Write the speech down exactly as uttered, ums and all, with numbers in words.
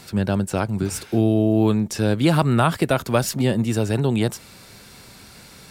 du mir damit sagen willst. Und äh, wir haben nachgedacht, was wir in dieser Sendung jetzt